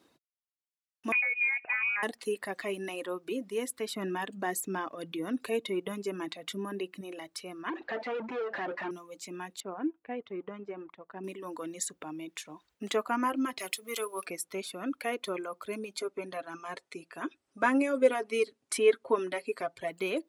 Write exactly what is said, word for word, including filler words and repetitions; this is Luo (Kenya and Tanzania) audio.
mar Thika ka in Nairobi, dhi e stesen mar bas ma Odeon, kaeto idonj e matatu mondik ni Latema, kata idhi e kar kano weche machon, kaeto idonj e mtoka miluongo ni Super Metro. Mtoka mar matatu biro wuok e stesen, kaeto olokre michop e ndara mar Thika. Bang'e obiro dhi tir kuom dakika pradek,